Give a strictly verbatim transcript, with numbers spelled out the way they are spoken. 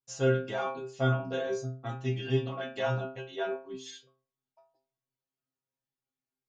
Seule garde finlandaise intégrée dans la garde impériale russe.